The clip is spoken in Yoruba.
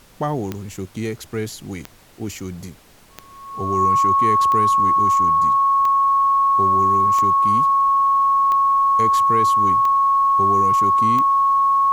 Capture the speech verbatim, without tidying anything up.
Paworonshoki Expressway, Oshodi. Paworonshoki Expressway, Oshodi. Paworonshoki Expressway, Paworonshoki